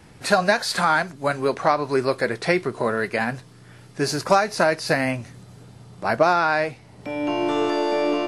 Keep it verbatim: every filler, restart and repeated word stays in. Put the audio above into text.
Until next time, when we'll probably look at a tape recorder again, this is Clydeside saying bye-bye.